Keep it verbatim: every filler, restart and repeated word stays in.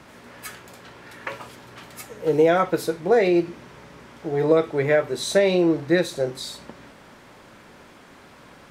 In the opposite blade, we look, we have the same distance